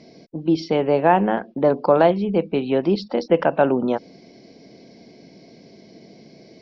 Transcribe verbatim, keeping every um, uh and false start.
vicedegana del Col·legi de Periodistes de Catalunya.